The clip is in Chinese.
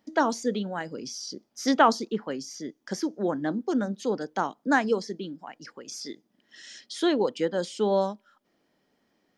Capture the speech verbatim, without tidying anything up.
知道是另外一回事，知道是一回事，可是我能不能做得到，那又是另外一回事。所以我觉得说